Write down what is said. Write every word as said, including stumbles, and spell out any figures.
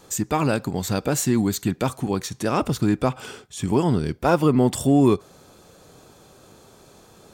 c'est par là, comment ça va passer, où est-ce qu'est le parcours, et cetera. Parce qu'au départ, c'est vrai, on n'avait pas vraiment trop... Euh,